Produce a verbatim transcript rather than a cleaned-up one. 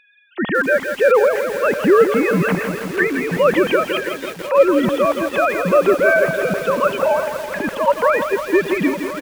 Your next getaway, like European premium luggage, buttery soft Italian leather bags, and so much more. And it's all priced at fifty-two